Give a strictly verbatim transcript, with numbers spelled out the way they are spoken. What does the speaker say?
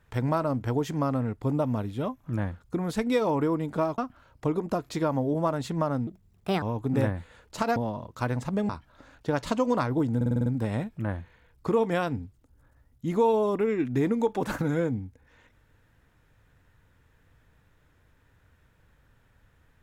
백만 원, 백오십만 원을 번단 말이죠. 네. 그러면 생계가 어려우니까 벌금 딱지가 뭐 오만 원, 십만 원 돼요. 어, 근데 네. 차량 뭐 가령 삼백만 원. 제가 차종은 알고 있는데 네. 그러면 이거를 내는 것보다는